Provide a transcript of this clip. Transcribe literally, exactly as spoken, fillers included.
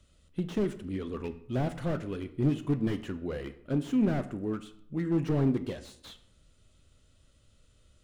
He chaffed me a little, laughed heartily in his good-natured way, and soon afterwards we rejoined the guests.